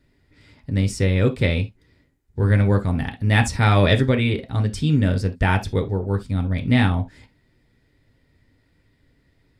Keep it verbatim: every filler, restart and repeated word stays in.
And they say, okay, we're going to work on that. And that's how everybody on the team knows that that's what we're working on right now.